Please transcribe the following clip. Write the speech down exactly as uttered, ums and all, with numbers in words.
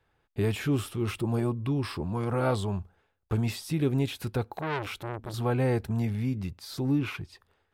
Я чувствую, что мою душу, мой разум поместили в нечто такое, что позволяет мне видеть, слышать